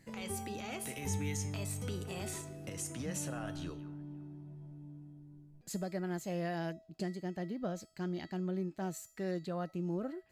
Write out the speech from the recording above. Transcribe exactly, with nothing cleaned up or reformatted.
S B S S B S S B S S B S Radio. Sebagaimana saya janjikan tadi bahwa kami akan melintas ke Jawa Timur